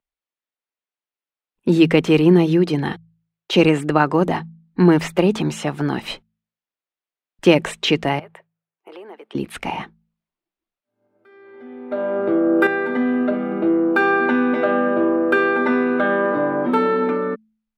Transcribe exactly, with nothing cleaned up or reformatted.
Екатерина Юдина. Через два года мы встретимся вновь. Текст читает Лина Ветлицкая.